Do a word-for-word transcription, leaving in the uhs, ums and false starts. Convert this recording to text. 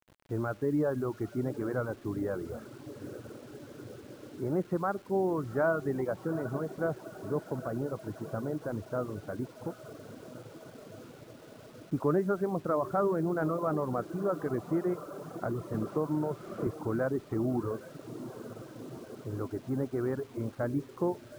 en materia de lo que tiene que ver a la seguridad vial. En ese marco, ya delegaciones nuestras, dos compañeros precisamente, han estado en Jalisco, y con ellos hemos trabajado en una nueva normativa que refiere a los entornos escolares seguros, en lo que tiene que ver en Jalisco